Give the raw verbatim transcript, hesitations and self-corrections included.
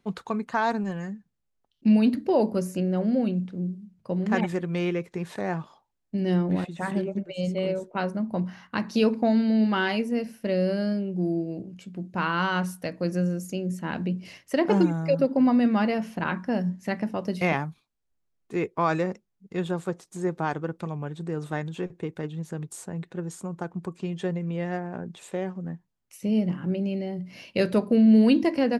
Tu come carne, né? Muito pouco, assim, não muito. Como Carne médio. vermelha que tem ferro. Não, a Bife de carne fígado, essas vermelha eu coisas. quase não como. Aqui eu como mais é frango, tipo pasta, coisas assim, sabe? Será que é também porque eu tô Aham. com uma memória fraca? Será que é falta de fé? É. E, olha, eu já vou te dizer, Bárbara, pelo amor de Deus, vai no G P, pede um exame de sangue pra ver se não tá com um pouquinho de anemia de ferro, né? Será, menina? Eu tô com muita queda